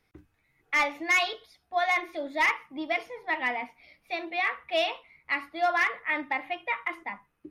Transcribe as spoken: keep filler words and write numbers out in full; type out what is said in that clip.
Els naips poden ser usats diverses vegades sempre que es troben en perfecte estat.